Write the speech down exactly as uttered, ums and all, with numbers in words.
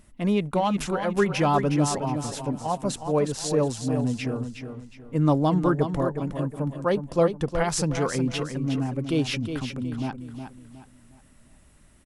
And he had gone through every job in this office, from office boy to sales manager in the lumber department, and from freight clerk to passenger agent in the navigation company.